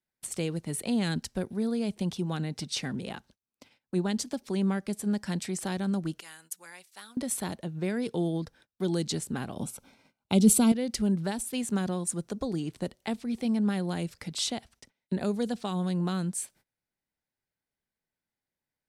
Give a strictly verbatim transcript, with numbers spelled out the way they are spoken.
stay with his aunt, but really I think he wanted to cheer me up. We went to the flea markets in the countryside on the weekends where I found a set of very old religious medals. I decided to invest these medals with the belief that everything in my life could shift. And over the following months,